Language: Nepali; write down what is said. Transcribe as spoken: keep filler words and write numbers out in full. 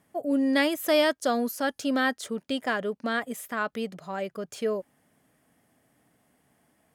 उन्नाइस सय चौँसट्ठीमा छुट्टीका रूपमा स्थापित भएको थियो।